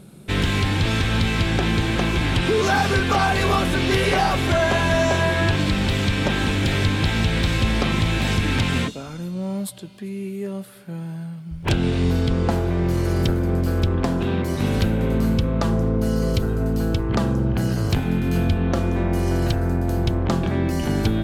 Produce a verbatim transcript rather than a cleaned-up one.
Everybody wants to be your friend. Everybody wants to be your friend.